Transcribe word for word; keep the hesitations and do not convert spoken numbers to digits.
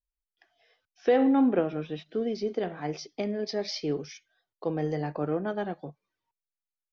Féu nombrosos estudis i treballs en els arxius, com el de la Corona d'Aragó.